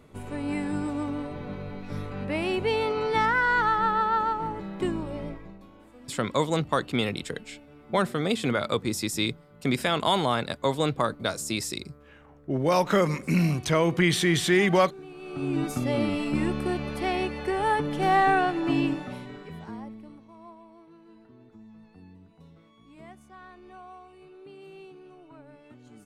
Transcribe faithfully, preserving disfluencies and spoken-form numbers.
For you, baby, now do it. It's from Overland Park Community Church. More information about O P C C can be found online at overland park dot c c. Welcome to O P C C. Welcome. You say you could take good care of me if I'd come home. Yes, I know you mean the words you